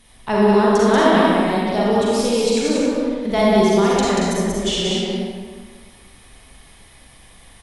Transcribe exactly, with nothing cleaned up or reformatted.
I will not deny, my friend, that what you say is true. Then it is my turn, said the magician.